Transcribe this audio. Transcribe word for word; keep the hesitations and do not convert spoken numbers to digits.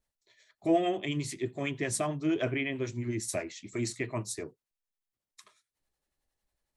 com a, com a intenção de abrir em dois mil e seis, e foi isso que aconteceu.